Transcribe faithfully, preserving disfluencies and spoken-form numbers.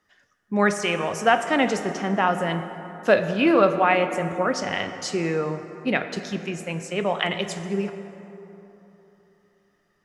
more stable. So that's kind of just the ten thousand foot view of why it's important to, you know, to keep these things stable. And it's really